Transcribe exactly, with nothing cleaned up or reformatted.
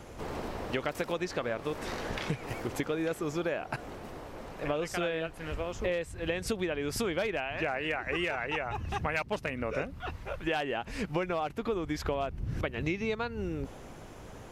Jokatzeko diska behar dut. Utziko didazu zurea. Baduzue... Ez, lehen zuk bidali duzu, ibaira, eh? Ja, ia, ia, ia. Baina posta egin dut, eh? Ja, ja. Bueno, hartuko du disko bat. Baina niri eman...